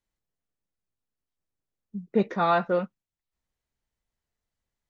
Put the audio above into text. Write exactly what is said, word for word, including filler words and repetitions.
Peccato.